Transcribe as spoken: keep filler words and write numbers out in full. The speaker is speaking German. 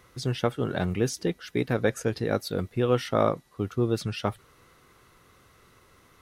Wissenschaft und Anglistik, später wechselte er zu empirischer Kulturwissenschaft.